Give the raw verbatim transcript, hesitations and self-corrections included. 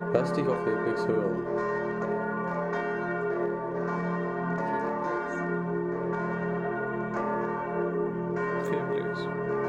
Lass dich auf Apex hören. Fairplays.